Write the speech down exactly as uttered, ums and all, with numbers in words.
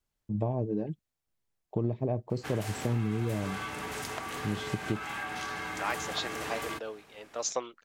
بعد ده كل حلقة بقصة بحسها ان هي مش سكتي. بالعكس انا شايف إن حاجه جامده قوي، يعني انت اصلا